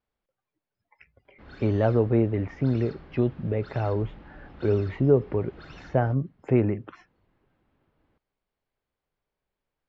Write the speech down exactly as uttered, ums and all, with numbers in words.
El lado B del single "Just Because", producido por Sam Phillips.